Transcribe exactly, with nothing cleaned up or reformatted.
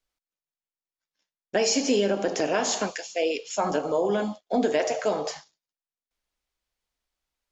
Wy site hjir op it terras fan kafee Fan der Molen oan de wetterkant.